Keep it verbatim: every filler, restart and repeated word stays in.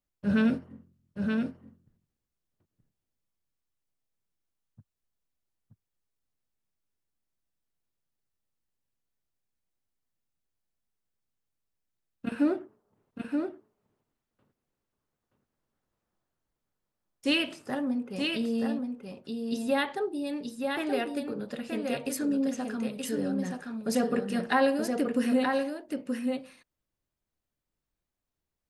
Ujú, ujú. Ujú, ujú. Sí, totalmente. Sí, Y, totalmente. y Y, ya también y ya pelearte con también otra gente, pelearte eso a con mí me otra saca gente, mucho eso a de mí me onda. saca O sea, mucho de porque onda. O algo sea, te porque puede, algo te puede